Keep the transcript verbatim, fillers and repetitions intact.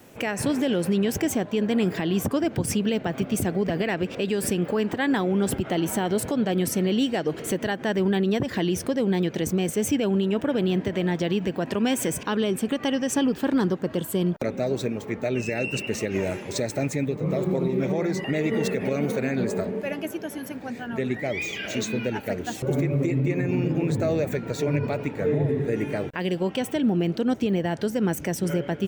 Casos de los niños que se atienden en Jalisco de posible hepatitis aguda grave. Ellos se encuentran aún hospitalizados con daños en el hígado. Se trata de una niña de Jalisco de un año tres meses y de un niño proveniente de Nayarit de cuatro meses. Habla el secretario de Salud, Fernando Petersen. Tratados en hospitales de alta especialidad. O sea, están siendo tratados por los mejores médicos que podamos tener en el estado. ¿Pero en qué situación se encuentran ahora? Delicados, sí, son delicados. Pues tienen, tienen un, un estado de afectación hepática, ¿no? Delicado. Agregó que hasta el momento no tiene datos de más casos de hepatitis